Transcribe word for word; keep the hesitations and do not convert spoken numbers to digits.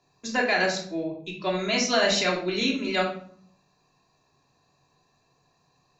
de cadascú, i com més la deixeu bullir, millor.